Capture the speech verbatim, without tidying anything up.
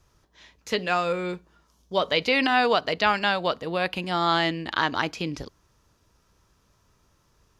to know what they do know, what they don't know, what they're working on. Um, I tend to